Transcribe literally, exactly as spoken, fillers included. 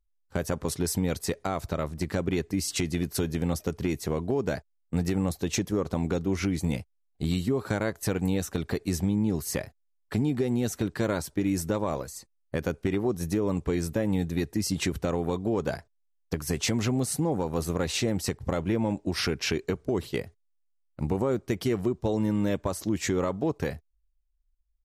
Хотя после смерти автора в декабре тысяча девятьсот девяносто третьего года, на девяносто четвёртом году жизни, ее характер несколько изменился. Книга несколько раз переиздавалась. Этот перевод сделан по изданию две тысячи второго года. Так зачем же мы снова возвращаемся к проблемам ушедшей эпохи? Бывают такие выполненные по случаю работы?